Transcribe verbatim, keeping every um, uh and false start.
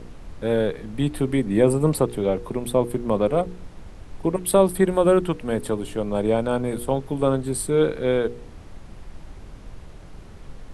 e, B iki B yazılım satıyorlar kurumsal firmalara. Kurumsal firmaları tutmaya çalışıyorlar. Yani hani son kullanıcısı e,